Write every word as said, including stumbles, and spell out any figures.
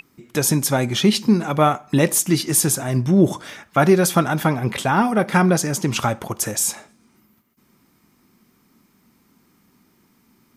Das sind zwei Geschichten, aber letztlich ist es ein Buch. War dir das von Anfang an klar oder kam das erst im Schreibprozess?